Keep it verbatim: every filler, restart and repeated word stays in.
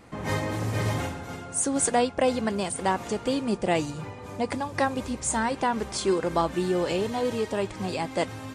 สู้สไลด์ประยมันเนี่ยสดับจะตีเมตรัยในขนมการวิธีซ้ายตามบัตรชิวระบอบ วี โอ เอ ในเรียตรัยทั้งไงอาทิตย์